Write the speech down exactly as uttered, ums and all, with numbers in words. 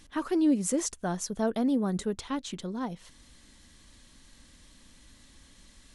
How can you exist thus without anyone to attach you to life?